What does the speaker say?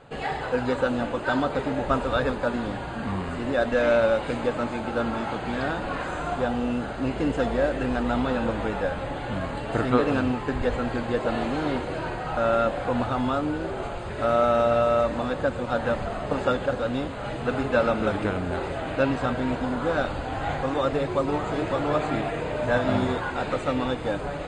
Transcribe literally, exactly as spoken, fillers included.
Kegiatan yang pertama tapi bukan terakhir kalinya. Hmm. Jadi ada kegiatan-kegiatan berikutnya yang mungkin saja dengan nama yang berbeda. Hmm. Sehingga dengan kegiatan-kegiatan ini uh, pemahaman uh, mereka terhadap persyarikatan ini lebih dalam lagi. Dan di samping itu juga perlu ada evaluasi-evaluasi dari atasan mereka.